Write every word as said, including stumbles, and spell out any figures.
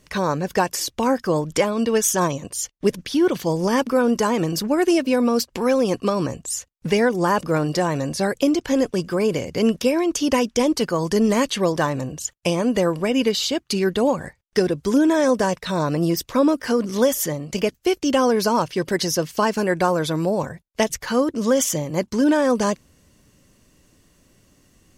com have got sparkle down to a science with beautiful lab-grown diamonds worthy of your most brilliant moments. Their lab-grown diamonds are independently graded and guaranteed identical to natural diamonds, and they're ready to ship to your door. Go to Blue Nile dot com and use promo code LISTEN to get fifty dollars off your purchase of five hundred dollars or more. That's code LISTEN at Blue Nile dot com.